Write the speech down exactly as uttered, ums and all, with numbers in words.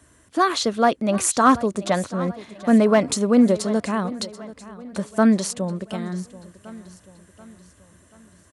Flash of lightning startled the gentlemen when they went to the window to look out. The thunderstorm began.